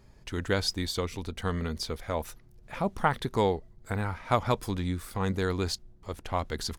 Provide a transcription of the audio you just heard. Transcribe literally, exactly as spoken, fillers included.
to address these social determinants of health. How practical and how helpful do you find their list of topics? Of